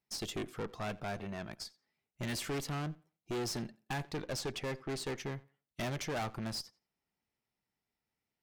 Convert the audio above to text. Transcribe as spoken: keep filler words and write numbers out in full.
Institute for Applied Biodynamics. In his free time, he is an active esoteric researcher, amateur alchemist,